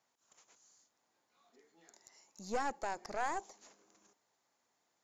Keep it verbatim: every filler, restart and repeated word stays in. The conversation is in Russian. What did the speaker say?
Я так рад!